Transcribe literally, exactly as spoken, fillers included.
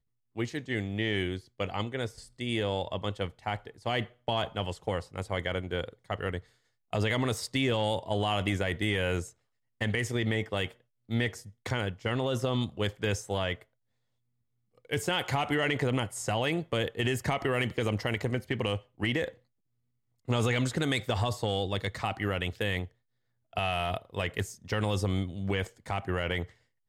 we should do news, but I'm going to steal a bunch of tactics. So I bought Neville's course, and that's how I got into copywriting. I was like, I'm going to steal a lot of these ideas and basically make like mix kind of journalism with this, like, it's not copywriting because I'm not selling, but it is copywriting because I'm trying to convince people to read it. And I was like, I'm just going to make The Hustle like a copywriting thing. Uh, like it's journalism with copywriting.